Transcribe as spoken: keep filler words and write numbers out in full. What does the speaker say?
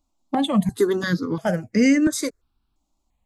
魔女の宅急便のやつわかんない。エーエムシー